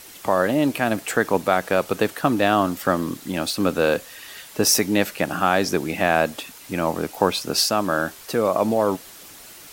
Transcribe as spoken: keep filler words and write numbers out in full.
part and kind of trickled back up, but they've come down from, you know, some of the the significant highs that we had, you know, over the course of the summer to a, a more